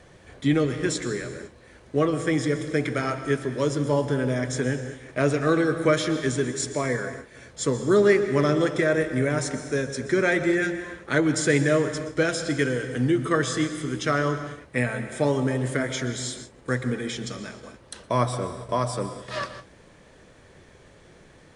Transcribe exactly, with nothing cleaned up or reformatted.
Do you know the history of it? One of the things you have to think about, if it was involved in an accident, as an earlier question, is it expired? So really, when I look at it and you ask if that's a good idea, I would say no, it's best to get a, a new car seat for the child and follow the manufacturer's recommendations on that one. Awesome, awesome.